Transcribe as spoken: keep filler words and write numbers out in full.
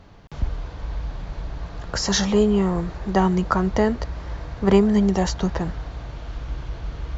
к сожалению данный контент временно недоступен